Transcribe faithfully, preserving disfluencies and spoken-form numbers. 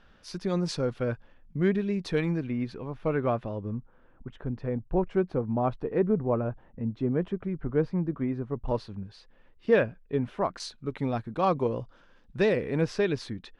sitting on the sofa, moodily turning the leaves of a photograph album, which contained portraits of Master Edward Waller in geometrically progressing degrees of repulsiveness. Here, in frocks, looking like a gargoyle. There, in a sailor suit,